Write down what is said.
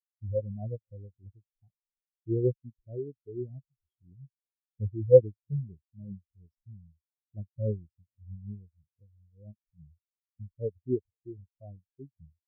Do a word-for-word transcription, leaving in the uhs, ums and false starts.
He had another fellow for his cut, wherewith he played very artificially, for he had his fingers made for his hand, like those of the Numidians of the Reaction, and had here four or five feet in.